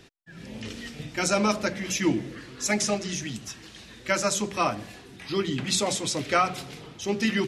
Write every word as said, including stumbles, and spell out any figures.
Casa Marta Curcio, cinq cent dix-huit. Casa Soprane, Joly, huit cent soixante-quatre, sont élus au